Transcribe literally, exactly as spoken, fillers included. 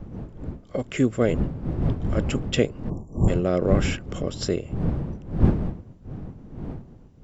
Ocuvite, Accucheck and La Roche-Porsay